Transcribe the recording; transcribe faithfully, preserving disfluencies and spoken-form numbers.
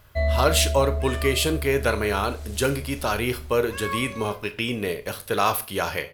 ہرش اور پُلکیشن کے درمیان جنگ کی تاریخ پر جدید محققین نے اختلاف کیا ہے۔